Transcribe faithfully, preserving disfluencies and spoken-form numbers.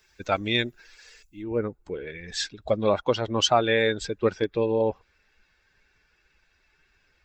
también. Y bueno, pues cuando las cosas no salen, se tuerce todo.